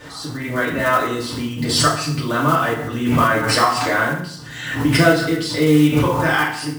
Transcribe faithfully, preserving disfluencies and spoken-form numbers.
So reading right now is The Destruction Dilemma, I believe by Josh Gans, because it's a book that actually